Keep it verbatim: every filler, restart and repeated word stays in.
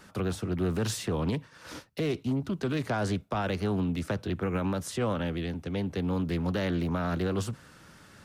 attraverso le due versioni, e in tutti e due i casi pare che un difetto di programmazione, evidentemente non dei modelli ma a livello